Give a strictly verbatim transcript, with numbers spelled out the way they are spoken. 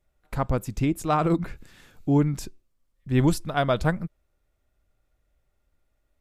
Kapazitätsladung und wir mussten einmal tanken.